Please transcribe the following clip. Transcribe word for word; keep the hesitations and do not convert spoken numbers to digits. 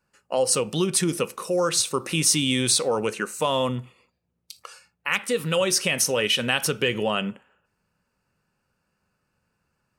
Also Bluetooth, of course, for P C use or with your phone. Active noise cancellation, that's a big one.